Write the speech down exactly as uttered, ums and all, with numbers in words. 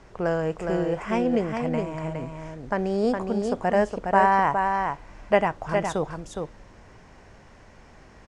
เลยคือให้หนึ่งคะแนนตอนนี้คุณสุภฤกษ์คิดว่าระดับความสุข